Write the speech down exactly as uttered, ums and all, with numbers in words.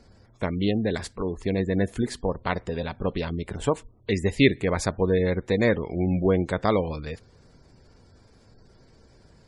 también de las producciones de Netflix por parte de la propia Microsoft. Es decir, que vas a poder tener un buen catálogo de